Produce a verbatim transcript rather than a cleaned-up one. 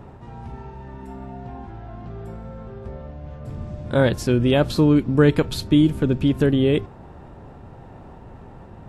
Alright, so the absolute breakup speed for the P thirty-eight.